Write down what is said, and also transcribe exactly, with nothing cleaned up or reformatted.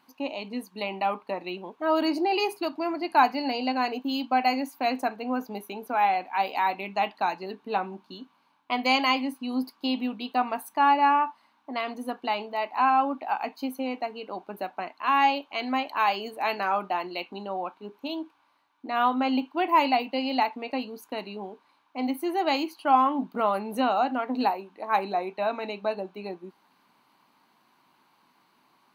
उसके edges blend out कर रही हूँ। ओरिजिनली इस लुक में मुझे काजल नहीं लगानी थी, but I just felt something was missing, so I I added that Kajal plum की, and then I just used के ब्यूटी का mascara and I'm just applying that out uh, अच्छे से ताकि it opens up my eye, and my eyes are now done. Let me know what you think. Now मैं liquid highlighter ये Lakme का use कर रही हूँ, and this is a very strong bronzer, not a light highlighter. मैंने एक बार गलती कर दी।